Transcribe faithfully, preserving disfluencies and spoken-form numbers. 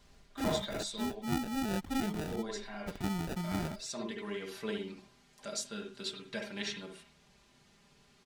cross-cut saw, you will always have uh, some degree of fleam. That's the, the sort of definition of